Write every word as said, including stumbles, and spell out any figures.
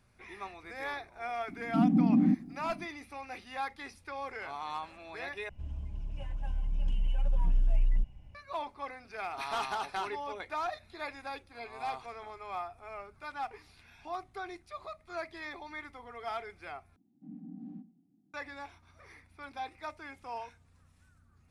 今も出てるの。で、あとなぜにそんな日焼けしておる。ああ、もう焼けが起こるんじゃ。もう大嫌いで大嫌いでな、このものは。うん、ただ本当にちょこっとだけ褒めるところがあるんじゃ。だけどそれ何かというと、